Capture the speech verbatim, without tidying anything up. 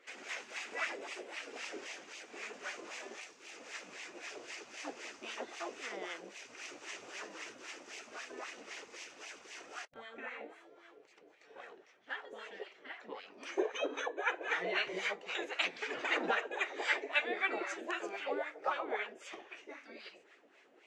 Everybody just has four cards.